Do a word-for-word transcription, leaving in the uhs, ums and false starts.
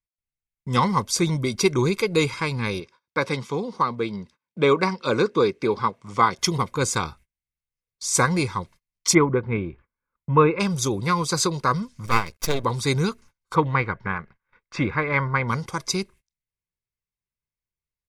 Nhóm học sinh bị chết đuối cách đây hai ngày tại thành phố Hòa Bình đều đang ở lứa tuổi tiểu học và trung học cơ sở. Sáng đi học, chiều được nghỉ, mười em rủ nhau ra sông tắm và chơi bóng dưới nước, không may gặp nạn, chỉ hai em may mắn thoát chết.